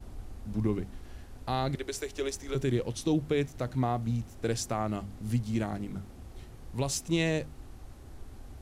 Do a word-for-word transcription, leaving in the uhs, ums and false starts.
budovy. A kdybyste chtěli z této hry odstoupit, tak má být trestána vydíráním. Vlastně